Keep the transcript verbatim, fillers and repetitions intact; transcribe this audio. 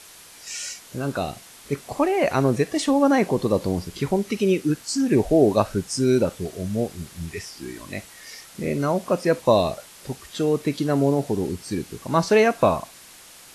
なんか、で、これ、あの、絶対しょうがないことだと思うんですよ。基本的に映る方が普通だと思うんですよね。で、なおかつやっぱ、特徴的なものほど映るというか、まあそれやっぱ、